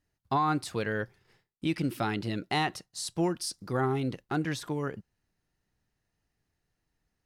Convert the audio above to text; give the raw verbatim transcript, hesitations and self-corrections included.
On Twitter, you can find him at sportsgrind underscore